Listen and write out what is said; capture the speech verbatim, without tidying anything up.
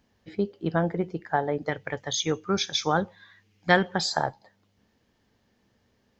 i van criticar la interpretació processual del passat.